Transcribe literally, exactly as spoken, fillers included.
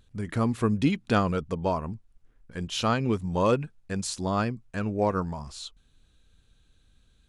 They come from deep down at the bottom and shine with mud and slime and water moss.